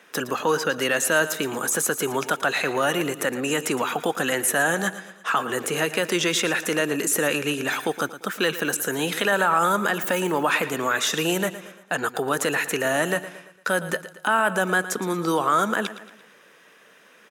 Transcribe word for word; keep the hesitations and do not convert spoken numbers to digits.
البحوث والدراسات في مؤسسة ملتقى الحوار للتنمية وحقوق الإنسان حول انتهاكات جيش الاحتلال الإسرائيلي لحقوق الطفل الفلسطيني خلال عام ألفين وواحد وعشرين أن قوات الاحتلال قد أعدمت منذ عام